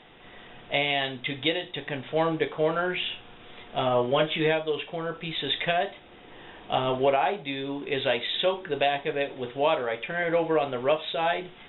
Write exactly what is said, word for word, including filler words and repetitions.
And to get it to conform to corners, uh, once you have those corner pieces cut, uh, what I do is I soak the back of it with water. I turn it over on the rough side